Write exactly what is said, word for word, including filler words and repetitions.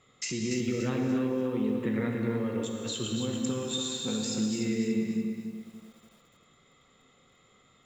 Sigue llorando y enterrando a, los, a sus muertos, sigue